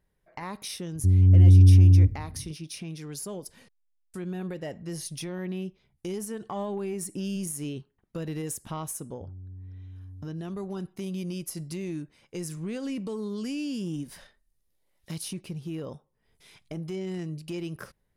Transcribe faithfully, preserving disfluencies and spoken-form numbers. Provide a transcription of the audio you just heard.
actions. And as you change your actions, you change your results. Remember that this journey isn't always easy, but it is possible. The number one thing you need to do is really believe that you can heal. And then getting